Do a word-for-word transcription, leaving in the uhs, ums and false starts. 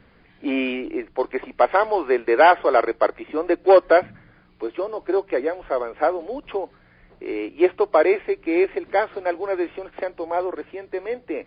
y porque si pasamos del dedazo a la repartición de cuotas, pues yo no creo que hayamos avanzado mucho, eh, y esto parece que es el caso en algunas decisiones que se han tomado recientemente.